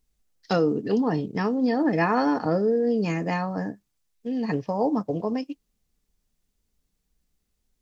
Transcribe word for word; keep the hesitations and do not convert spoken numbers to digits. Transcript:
Ừ đúng rồi, nó mới nhớ rồi đó, ở nhà tao ở thành phố mà cũng có mấy cái